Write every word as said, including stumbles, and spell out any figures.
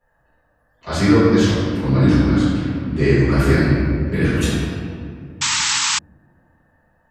Ha sido eso, con mayúsculas, de educación en escucha.